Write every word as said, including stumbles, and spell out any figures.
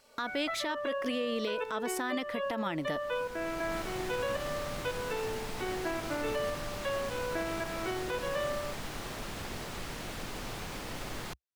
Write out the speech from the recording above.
അപേക്ഷാ പ്രക്രിയയിലെ അവസാന ഘട്ടമാണിത്.